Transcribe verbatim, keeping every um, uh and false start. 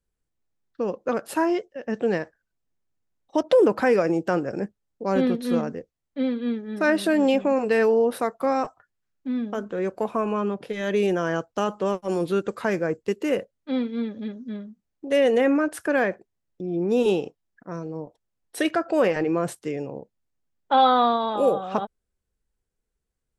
そう、だからさい、えっとね、ほとんど海外にいたんだよね、ワールドツアーで。最初に日本で大阪、うん、あと横浜のKアリーナやった後はもうずっと海外行ってて、うんうんうんうん、で、年末くらいにあの追加公演やりますっていうのを発